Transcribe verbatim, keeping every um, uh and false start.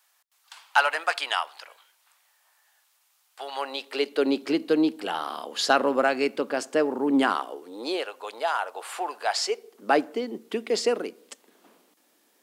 Allora, in bacchi altro. Pumo nicletto, nicletto, niclau, sarro braghetto, casteu, rugnau, niergo, gnargo, furgaset, baiten, tu che serrit.